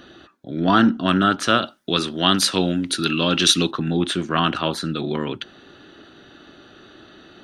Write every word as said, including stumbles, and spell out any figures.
One Onoto was once home to the largest locomotive roundhouse in the world.